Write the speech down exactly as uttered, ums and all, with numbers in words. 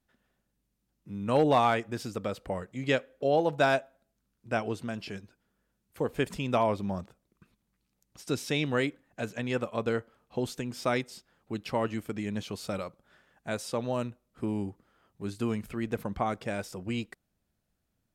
No lie, this is the best part. You get all of that that was mentioned for fifteen dollars a month. It's the same rate as any of the other hosting sites would charge you for the initial setup. As someone who was doing three different podcasts a week,